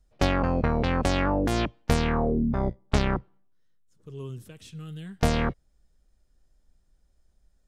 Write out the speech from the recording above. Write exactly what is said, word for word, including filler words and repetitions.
Let's put a little inflection on there.